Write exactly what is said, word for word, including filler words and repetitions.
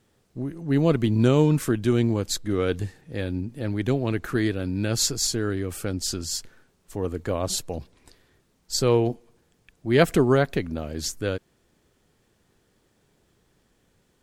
we, we want to be known for doing what's good, and, and we don't want to create unnecessary offenses for the gospel. So we have to recognize that